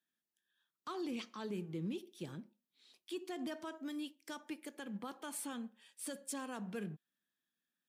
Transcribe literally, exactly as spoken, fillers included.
Alih-alih demikian, kita dapat menyikapi keterbatasan secara berbeda